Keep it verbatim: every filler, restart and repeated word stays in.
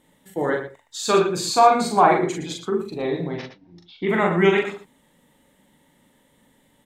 for it, so that the sun's light, which we just proved today, didn't we? Even on really